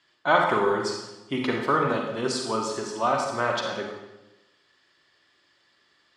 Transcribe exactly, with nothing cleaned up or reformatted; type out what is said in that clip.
Afterwards, he confirmed that this was his last match at a